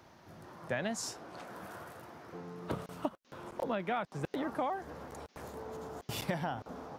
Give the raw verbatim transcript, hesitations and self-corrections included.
Dennis? Oh my gosh, is that your car? Yeah.